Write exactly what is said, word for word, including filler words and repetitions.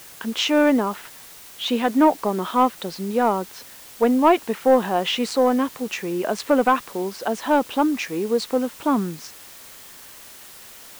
And sure enough, she had not gone a half dozen yards, when right before her she saw an apple tree as full of apples as her plum tree was full of plums.